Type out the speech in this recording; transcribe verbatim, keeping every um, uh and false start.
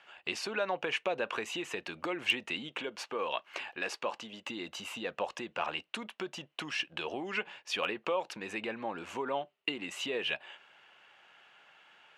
Et cela n'empêche pas d'apprécier cette Golf G T I Club Sport. La sportivité est ici apportée par les toutes petites touches de rouge sur les portes, mais également le volant et les sièges.